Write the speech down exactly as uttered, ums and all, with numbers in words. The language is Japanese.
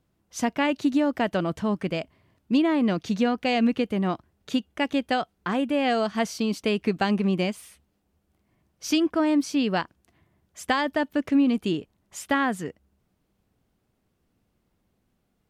社会起業家とのトークで未来の起業家へ向けてのきっかけとアイデアを発信していく番組です。進行 エムシー はスタートアップコミュニティスターズ